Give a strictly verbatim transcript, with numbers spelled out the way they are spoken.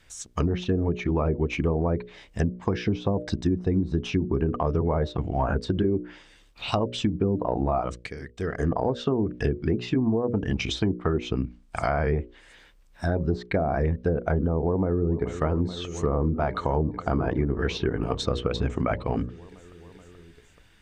Understand what you like, what you don't like, and push yourself to do things that you wouldn't otherwise have wanted to do. Helps you build a lot of character, and also it makes you more of an interesting person. I have this guy that I know, one of my really good friends from back home. I'm at university right now, so that's why I say from back home.